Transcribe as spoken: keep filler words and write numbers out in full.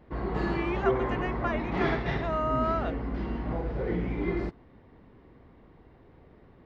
เราก็จะได้ไปด้วยกันแล้วไงเธอ